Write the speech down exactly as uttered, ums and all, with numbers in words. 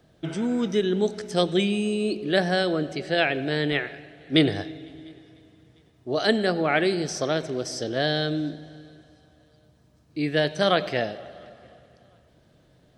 وجود المقتضي لها وانتفاع المانع منها، وأنه عليه الصلاة والسلام إذا ترك